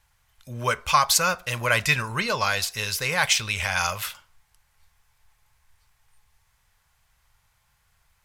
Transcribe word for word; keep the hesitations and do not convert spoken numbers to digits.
what pops up, and what I didn't realize is they actually have